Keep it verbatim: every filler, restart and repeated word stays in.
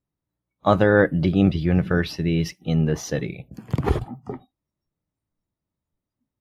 Other deemed universities in the city.